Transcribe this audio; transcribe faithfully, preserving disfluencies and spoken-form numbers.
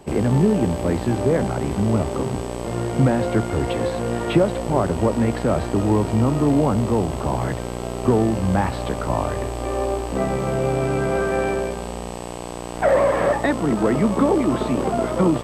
In a million places, they're not even welcome. Master Purchase, just part of what makes us the world's number one gold card. Gold MasterCard. Everywhere you go, you see them. Those